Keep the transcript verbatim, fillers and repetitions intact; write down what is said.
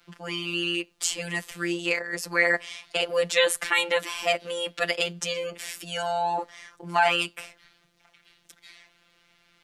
probably two to three years where it would just kind of hit me, but it didn't feel like